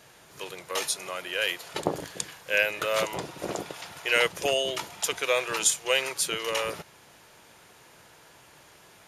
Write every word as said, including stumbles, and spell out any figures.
building boats in ninety-eight, and um, you know, Paul took it under his wing to uh,